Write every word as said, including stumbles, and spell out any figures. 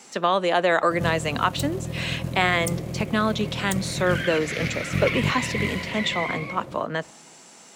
of all the other organizing options, and technology can serve those interests, but it has to be intentional and thoughtful, and that's